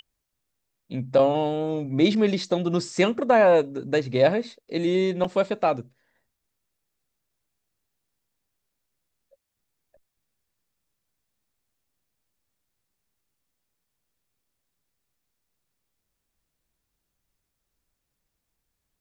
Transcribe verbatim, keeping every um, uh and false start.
Então, mesmo ele estando no centro da- das guerras, ele não foi afetado.